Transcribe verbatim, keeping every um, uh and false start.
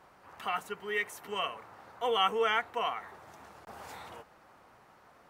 possibly explode. Allahu Akbar.